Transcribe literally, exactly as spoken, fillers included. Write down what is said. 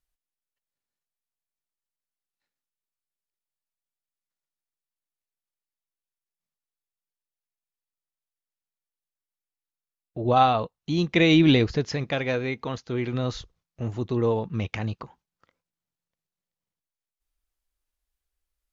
Wow, increíble. Usted se encarga de construirnos un futuro mecánico.